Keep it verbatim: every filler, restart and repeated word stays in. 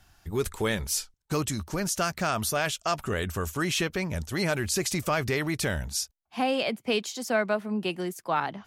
with Quince. Go to quince.com slash upgrade for free shipping and three sixty-five day returns. Hey, it's Paige DeSorbo from Giggly Squad.